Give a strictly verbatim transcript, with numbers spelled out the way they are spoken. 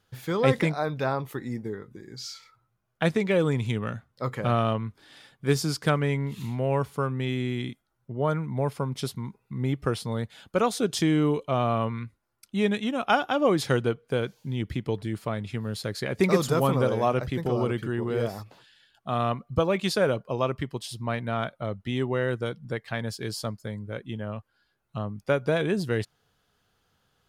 I feel like I think, I'm down for either of these. I think I lean humor. Okay. Um, this is coming more for me. One, more from just me personally, but also two. Um, you know, you know, I, I've always heard that that new people do find humor sexy. I think oh, it's definitely. one that a lot of people lot would of agree people, with. Yeah. Um, but like you said, a, a lot of people just might not uh, be aware that that kindness is something that you know um, that that is very.